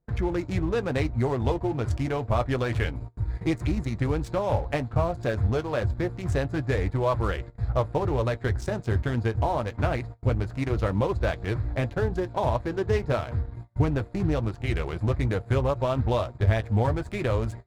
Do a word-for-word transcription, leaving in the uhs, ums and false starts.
Actually eliminate your local mosquito population. It's easy to install and costs as little as fifty cents a day to operate. A photoelectric sensor turns it on at night when mosquitoes are most active and turns it off in the daytime. When the female mosquito is looking to fill up on blood to hatch more mosquitoes,